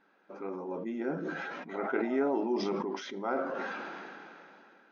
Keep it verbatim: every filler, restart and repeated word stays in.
L'altre de la via requeria l'ús aproximat